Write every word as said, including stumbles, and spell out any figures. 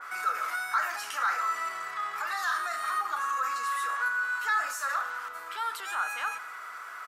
믿어요. 나를 지켜봐요. 발레나 한, 번, 한 번만 부르고 해주십시오. 피아노 있어요? 피아노 칠 줄 아세요?